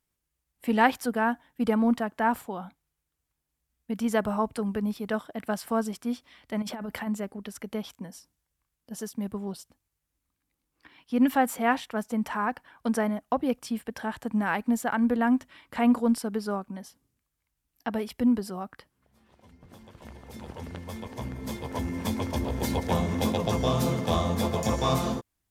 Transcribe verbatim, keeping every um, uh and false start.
Vielleicht sogar wie der Montag davor. Mit dieser Behauptung bin ich jedoch etwas vorsichtig, denn ich habe kein sehr gutes Gedächtnis. Das ist mir bewusst. Jedenfalls herrscht, was den Tag und seine objektiv betrachteten Ereignisse anbelangt, kein Grund zur Besorgnis. Aber ich bin besorgt.